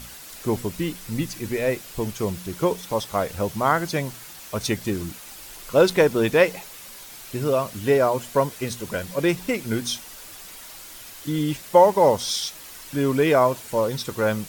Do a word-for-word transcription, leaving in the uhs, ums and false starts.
Gå forbi mit e b a punktum d k skråstreg help marketing og tjek det ud. Redskabet i dag, det hedder Layout from Instagram, og det er helt nyt. I forgårs blev layout for Instagram